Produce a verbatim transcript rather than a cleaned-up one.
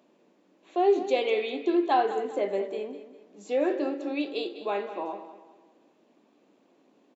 first January two thousand seventeen zero two three eight one four